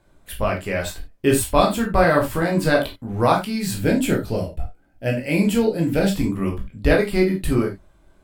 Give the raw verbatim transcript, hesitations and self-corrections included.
This podcast is sponsored by our friends at Rocky's Venture Club, an angel investing group dedicated to